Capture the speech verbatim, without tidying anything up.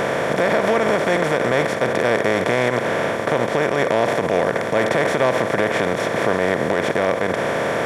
they have one of the things that makes a, a game completely off the board, like takes it off of predictions for me, which uh, and